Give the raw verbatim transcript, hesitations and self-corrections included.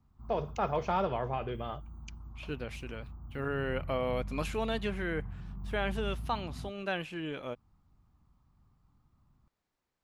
大大逃杀的玩法，对吧？是的，是的，就是呃，怎么说呢？就是虽然是放松，但是呃。